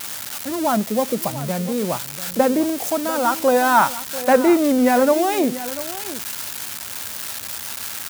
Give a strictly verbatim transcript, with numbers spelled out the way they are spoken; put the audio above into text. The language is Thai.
เมื่อวานกูว่ากูฝันแดนดี้ว่ะแดนดี้มันโคตรน่ารักเลยอะแดนดี้มีเมียแล้วนะเว้ย